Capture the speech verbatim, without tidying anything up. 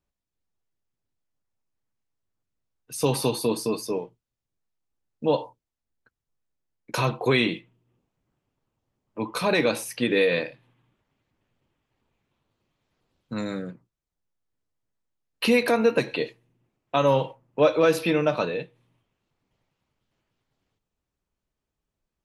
そうそうそうそうそう。もう、かっこいい。僕、彼が好きで、うん。警官だったっけ？あの、ワイ ワイエスピー の中で。